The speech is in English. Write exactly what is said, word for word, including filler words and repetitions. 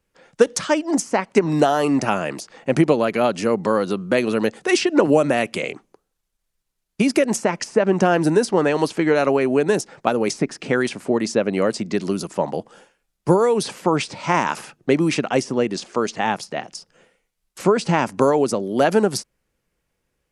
The Titans sacked him nine times. And people are like, oh, Joe Burrow, the Bengals are... They shouldn't have won that game. He's getting sacked seven times in this one. They almost figured out a way to win this. By the way, six carries for forty-seven yards. He did lose a fumble. Burrow's first half, maybe we should isolate his first half stats. First half, Burrow was eleven of